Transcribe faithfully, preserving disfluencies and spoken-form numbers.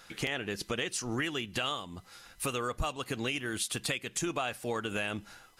candidates, but it's really dumb for the Republican leaders to take a two by four to them